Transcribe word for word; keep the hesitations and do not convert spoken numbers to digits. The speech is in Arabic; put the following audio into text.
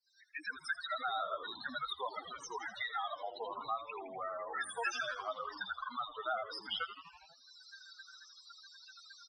انت بتذكر انا كمان اسبوع قبل شو حكينا على موضوع رونالدو والفرصه وهذا انك عملته لاعب سبيشال